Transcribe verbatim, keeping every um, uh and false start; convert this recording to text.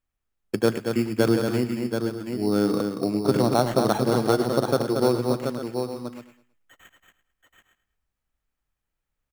تقدر تبتدي تدرب النادي و- ومن كتر ما اتعصب راح يضرب بعد فترة حد وبوظ الماتش.